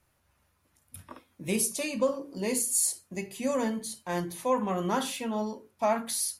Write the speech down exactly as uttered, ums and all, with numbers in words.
This table lists the current and former national parks